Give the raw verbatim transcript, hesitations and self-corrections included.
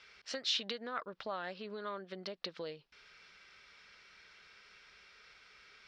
Since she did not reply, he went on vindictively.